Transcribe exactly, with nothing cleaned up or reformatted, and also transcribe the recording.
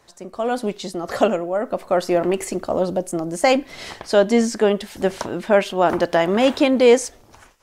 in colors, which is not color work. Of course, you are mixing colors, but it's not the same. So this is going to the f first one that I'm making this.